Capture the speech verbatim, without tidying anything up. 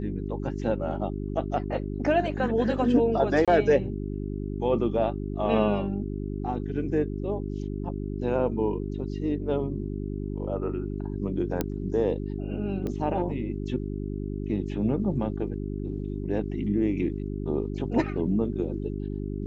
지금 똑같잖아. 그러니까 모두가 좋은 아, 거지. 내가 네, 모두가. 어, 음. 아 그런데 또 제가 뭐 처치는 말을 하는 것 같은데 음, 사람이 어. 죽게 주는 것만큼 우리한테 인류에게 그 축복도 없는 것 같아.